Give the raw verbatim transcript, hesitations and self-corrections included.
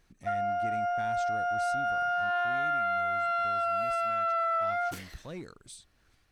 and getting faster at receiver and creating those those mismatch option players.